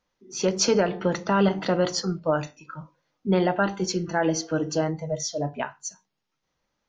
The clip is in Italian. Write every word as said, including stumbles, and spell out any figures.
Si accede al portale attraverso un portico, nella parte centrale sporgente verso la piazza.